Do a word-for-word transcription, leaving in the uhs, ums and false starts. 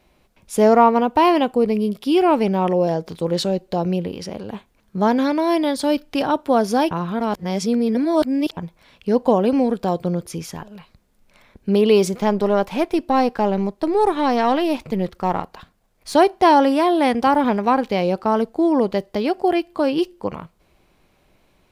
Seuraavana päivänä kuitenkin Kirovin alueelta tuli soittoa miliselle. Vanha nainen soitti apua Zaiharatnesimin muutnian, joka oli murtautunut sisälle. Milisithän tulivat heti paikalle, mutta murhaaja oli ehtinyt karata. Soittaja oli jälleen tarhan vartija, joka oli kuullut, että joku rikkoi ikkunan.